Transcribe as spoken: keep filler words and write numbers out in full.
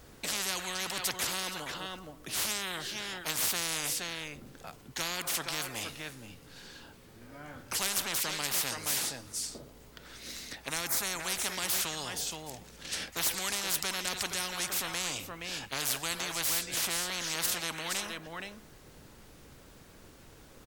that we're able to come here and say, God, forgive me. Cleanse me from my sins. And I would say, awaken my soul. This morning has been an up and down week for me. As Wendy was sharing yesterday morning,